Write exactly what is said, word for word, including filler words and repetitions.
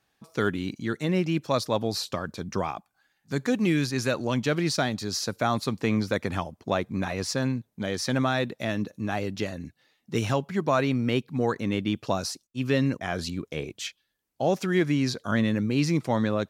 thirty, your N A D plus levels start to drop. The good news is that longevity scientists have found some things that can help, like niacin, niacinamide, and Niagen. They help your body make more N A D plus even as you age. All three of these are in an amazing formula